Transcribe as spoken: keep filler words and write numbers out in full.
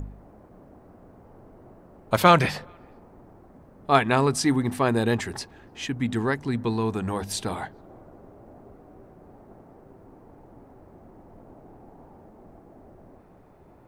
I found it! Alright, now let's see if we can find that entrance. Should be directly below the North Star.